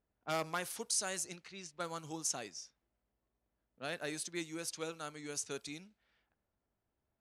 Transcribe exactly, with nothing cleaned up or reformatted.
Uh, my foot size increased by one whole size, right? I used to be a U S twelve, now I'm a U S thirteen.